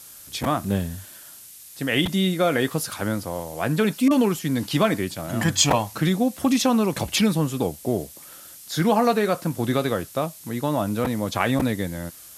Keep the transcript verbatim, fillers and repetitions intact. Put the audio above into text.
그렇지만 네. 지금 에이디가 레이커스 가면서 완전히 뛰어놀 수 있는 기반이 돼 있잖아요. 그렇죠. 그리고 포지션으로 겹치는 선수도 없고 드루 할러데이 같은 보디가드가 있다. 뭐 이건 완전히 뭐 자이언에게는